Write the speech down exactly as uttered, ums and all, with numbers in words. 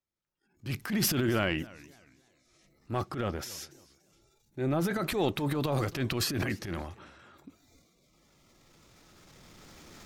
びっくりするぐらい真っ暗です。でなぜか今日東京タワーが点灯してないっていうのは